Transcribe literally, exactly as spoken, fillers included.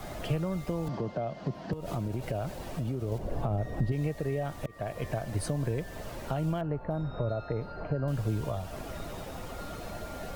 ᱠᱷᱮᱞᱳᱰ ᱫᱚ ᱜᱚᱴᱟ ᱩᱛᱛᱚᱨ ᱟᱢᱮᱨᱤᱠᱟ, ᱤᱭᱩᱨᱳᱯ ᱟᱨ ᱡᱮᱜᱮᱫ ᱨᱮᱭᱟᱜ ᱮᱴᱟᱜ ᱮᱴᱟᱜ ᱫᱤᱥᱚᱢ ᱨᱮ ᱟᱭᱢᱟ ᱞᱮᱠᱟᱱ ᱦᱚᱨᱟᱛᱮ ᱠᱷᱮᱞᱳᱰ ᱦᱩᱭᱩᱜᱼᱟ।